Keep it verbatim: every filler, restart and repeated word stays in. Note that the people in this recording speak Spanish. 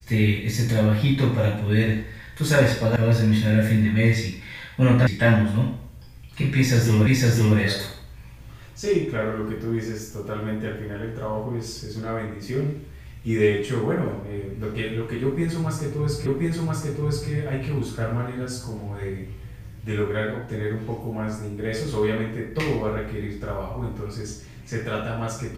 este, este trabajito para poder, tú sabes, pagar, vas a mencionar a fin de mes y bueno, necesitamos, ¿no? ¿Qué piensas sobre, piensas sobre esto? Sí, claro, lo que tú dices totalmente, al final el trabajo es, es una bendición. Y de hecho, bueno, eh, lo, que, lo que yo pienso más que todo es que yo pienso más que todo es que hay que buscar maneras como de, de lograr obtener un poco más de ingresos. Obviamente todo va a requerir trabajo, entonces se trata más que